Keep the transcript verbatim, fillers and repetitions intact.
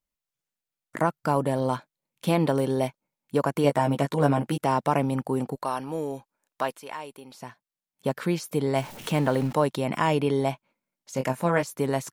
Rakkaudella, Kendallille, joka tietää mitä tuleman pitää paremmin kuin kukaan muu, paitsi äitinsä, ja Christille, Kendallin poikien äidille, sekä Forrestille,